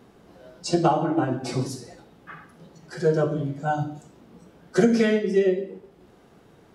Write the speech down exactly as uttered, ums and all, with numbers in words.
제 마음을 많이 비웠어요. 그러다 보니까 그렇게 이제